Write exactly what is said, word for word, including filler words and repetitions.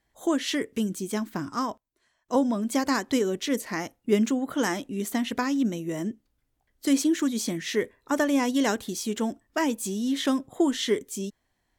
获释并即将返澳。欧盟加大对俄制裁，援助乌克兰逾三十八亿美元。最新数据显示，澳大利亚医疗体系中外籍医生、护士及